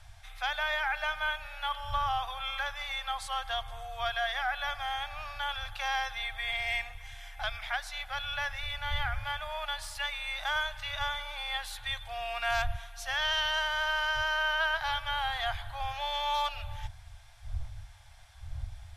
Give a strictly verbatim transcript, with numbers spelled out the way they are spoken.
فليعلمن الله الذين صدقوا وليعلمن الكاذبين أم حسب الذين يعملون السيئات أن يسبقونا ساء ما يحكمون